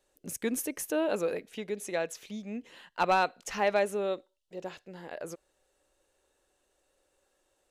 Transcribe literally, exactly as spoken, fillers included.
das günstigste, also viel günstiger als Fliegen, aber teilweise, wir dachten halt, also